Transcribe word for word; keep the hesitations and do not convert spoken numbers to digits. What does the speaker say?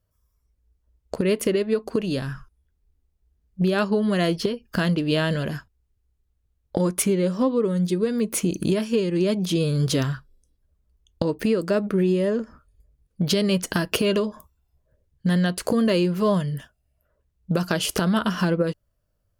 kureetera ebyokurya byahumura gye kandi byanura. Otiireho oburungi bw'emiti y'aheeru ya Jinja, Opio Gabriel, Janet Akelo na Natukunda Yvonne bakashutama aha rubaju